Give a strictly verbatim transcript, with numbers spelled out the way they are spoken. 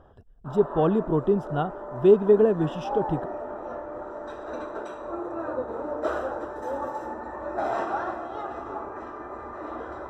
जे पॉलीप्रोटीन्सना वेगवेगळ्या विशिष्ट ठिक